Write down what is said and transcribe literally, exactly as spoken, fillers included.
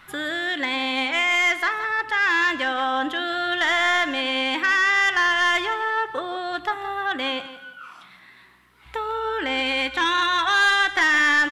自来上张江住了没哈啦又不到来，都来张。